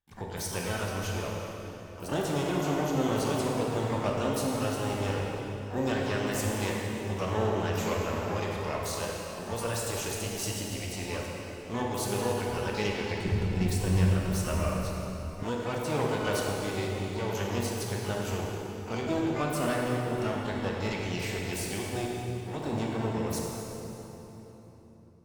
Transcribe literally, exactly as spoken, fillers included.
Костыля размышлял. Знаете, меня уже можно назвать опытным попаданцем в разные миры. Умер я на Земле, утонул на Черном море в Туапсе в возрасте шестидесяти девяти лет. Ногу свело, когда до берега каких-то триста метров оставалось. Мою квартиру как раз купили, и я уже месяц как там жил. Полюбил купаться ранним утром, когда берег еще безлюдный, вот и некому было спать.